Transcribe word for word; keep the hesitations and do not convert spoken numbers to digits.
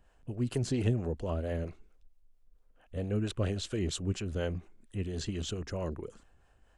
But we can see him, replied Anne, and notice by his face which of them it is he is so charmed with.